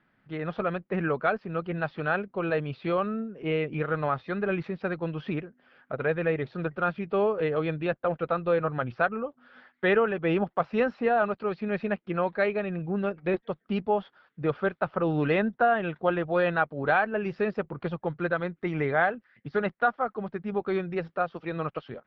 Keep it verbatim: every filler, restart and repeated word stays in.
que no solamente es local, sino que es nacional, con la emisión eh, y renovación de las licencias de conducir a través de la Dirección del Tránsito. Eh, hoy en día estamos tratando de normalizarlo, pero le pedimos paciencia a nuestros vecinos y vecinas que no caigan en ninguno de estos tipos de ofertas fraudulentas en el cual le pueden apurar las licencias, porque eso es completamente ilegal y son estafas como este tipo que hoy en día se está sufriendo en nuestra ciudad.